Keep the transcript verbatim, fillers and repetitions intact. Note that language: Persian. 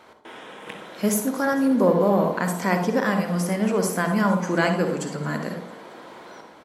حس میکنم این بابا از ترکیب امیرحسین رستمی همون پورنگ به وجود اومده.